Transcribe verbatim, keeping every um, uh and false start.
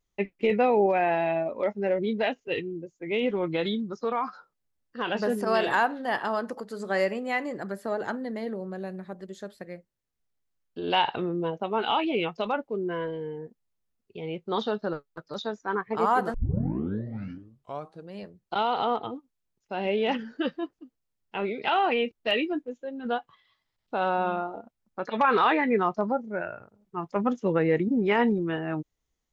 كده و... ورحنا رامين بقى الس- السجاير وجارين بسرعة بس هو علشان الامن، او انتوا كنتوا صغيرين يعني، بس هو الامن ماله ومال ان حد بيشرب سجاير؟ لا ما طبعا اه يعني يعتبر كنا يعني اتناشر تلتاشر سنة حاجة اه ده، كده. اه تمام. اه اه اه فهي مم. او يم- اه يعني تقريبا في السن ده. ف... مم. فطبعا اه يعني نعتبر نعتبر صغيرين يعني.